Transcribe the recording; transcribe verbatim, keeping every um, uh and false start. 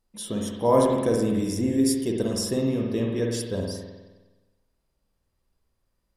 Conexões cósmicas invisíveis que transcendem o tempo e a distância.